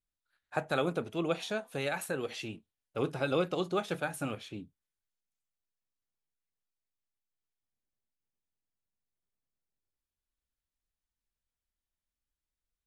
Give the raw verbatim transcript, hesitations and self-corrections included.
حتى لو انت بتقول وحشه فهي احسن الوحشين. لو انت لو انت قلت وحشه فهي احسن الوحشين.